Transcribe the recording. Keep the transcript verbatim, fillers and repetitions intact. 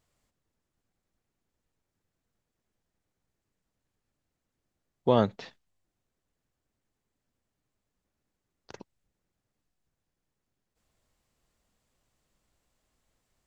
Quanto?